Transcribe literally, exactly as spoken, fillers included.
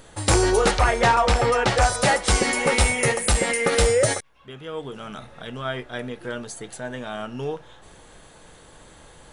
Baby, what's going on now? I know I, I make real mistakes and I think I know